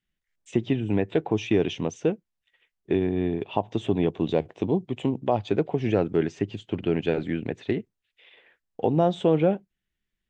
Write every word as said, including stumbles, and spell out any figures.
sekiz yüz metre koşu yarışması. Ee, hafta sonu yapılacaktı bu. Bütün bahçede koşacağız böyle sekiz tur döneceğiz yüz metreyi. Ondan sonra